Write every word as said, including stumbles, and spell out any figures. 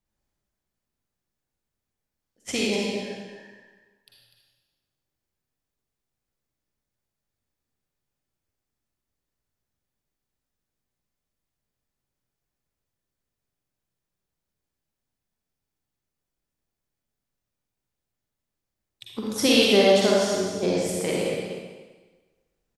Sí, sí, de hecho, sí, este,